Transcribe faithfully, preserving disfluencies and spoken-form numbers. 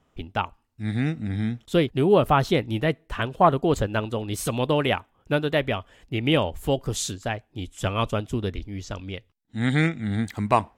频道。嗯哼嗯哼。所以你如果发现你在谈话的过程当中你什么都聊，那就代表你没有 focus 在你想要专注的领域上面。嗯哼嗯哼，很棒。